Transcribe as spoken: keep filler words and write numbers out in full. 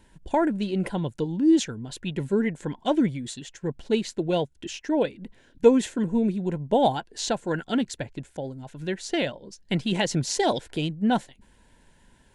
Part of the income of the loser must be diverted from other uses to replace the wealth destroyed. Those from whom he would have bought suffer an unexpected falling off of their sales, and he has himself gained nothing.